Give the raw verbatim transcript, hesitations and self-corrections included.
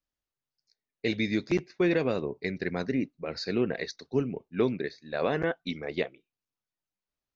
El videoclip fue grabado entre Madrid, Barcelona, Estocolmo, Londres, La Habana y Miami.